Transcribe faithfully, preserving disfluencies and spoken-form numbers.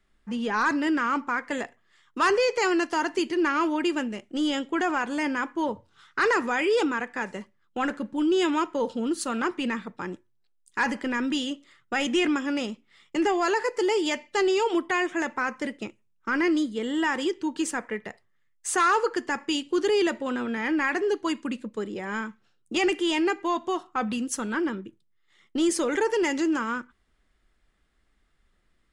அது யாருன்னு நான் பார்க்கல. வந்தியத்தேவனை துரத்திட்டு நான் ஓடி வந்தேன். நீ என் கூட வரலன்னா போ, ஆனா வழிய மறக்காத, உனக்கு புண்ணியமா போகும்னு சொன்னா பினாகபாணி. அதுக்கு நம்பி, வைத்தியர் மகனே, இந்த உலகத்துல எத்தனையோ முட்டாள்களை பார்த்திருக்கேன், ஆனா நீ எல்லாரையும் தூக்கி சாப்பிட்டுட்ட. சாவுக்கு தப்பி குதிரையில போனவன நடந்து போய் பிடிக்க போறியா? எனக்கு என்ன போ போ அப்படின்னு சொன்னா நம்பி. நீ சொல்றது நிஜம்தான்.